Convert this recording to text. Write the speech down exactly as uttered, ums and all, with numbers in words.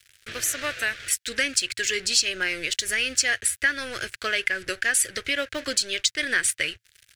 Bo w sobotę studenci, którzy dzisiaj mają jeszcze zajęcia, staną w kolejkach do kas dopiero po godzinie czternastej.